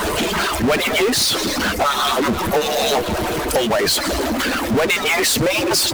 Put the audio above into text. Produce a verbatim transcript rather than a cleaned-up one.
When in use, um, or always. When in use means